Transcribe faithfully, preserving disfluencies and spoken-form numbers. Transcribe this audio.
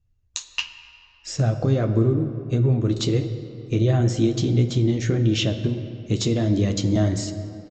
Saako ya bururu ebumburikire eri ahansi y'ekindi ekiine enshozi ishatu eky'erangi ya kinyaatsi.